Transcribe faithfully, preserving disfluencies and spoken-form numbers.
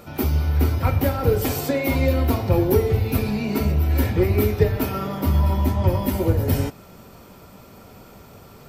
I gotta see him on my way, way down.